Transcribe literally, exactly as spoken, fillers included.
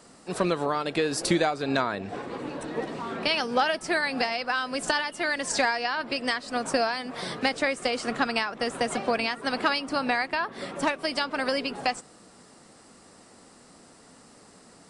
From the Veronicas, two thousand nine. Getting a lot of touring, babe. Um, we started our tour in Australia, a big national tour, and Metro Station are coming out with us. They're supporting us, and then we're coming to America to hopefully jump on a really big festival.